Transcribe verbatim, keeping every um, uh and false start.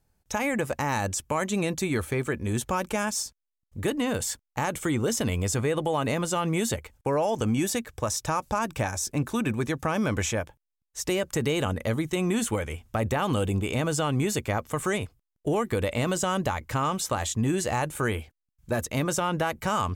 Tired of ads barging into your favorite news podcasts? Good news. Ad-free listening is available on Amazon Music for all the music plus top podcasts included with your Prime membership. Stay up to date on everything newsworthy by downloading the Amazon Music app for free or go to amazon.com slash news ad free. That's amazon.com